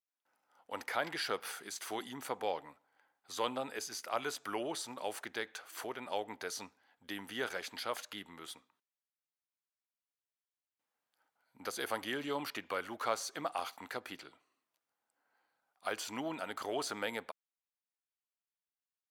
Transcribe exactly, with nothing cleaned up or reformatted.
Und kein Geschöpf ist vor ihm verborgen, sondern es ist alles bloß und aufgedeckt vor den Augen dessen, dem wir Rechenschaft geben müssen. Das Evangelium steht bei Lukas im achten Kapitel. Als nun eine große Menge